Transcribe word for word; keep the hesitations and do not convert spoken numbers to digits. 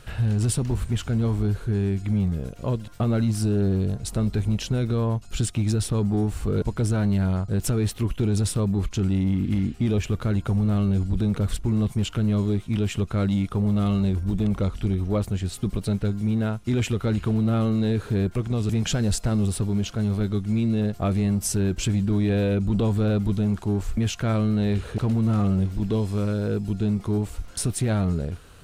zasobów mieszkaniowych gminy. Od analizy stanu technicznego wszystkich zasobów, pokazania całej struktury zasobów, czyli ilość lokali komunalnych w budynkach wspólnot mieszkaniowych, ilość lokali komunalnych w budynkach, których własność jest w stu procentach gmina, ilość lokali komunalnych, prognoza zwiększania stanu zasobu mieszkaniowego gminy, a więc przewiduje budowę budynków mieszkalnych, komunalnych, budowę budynków socjalnych.